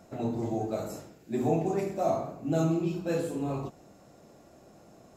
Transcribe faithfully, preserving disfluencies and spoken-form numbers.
Mă provocați. Le vom conecta. N-am nimic personal.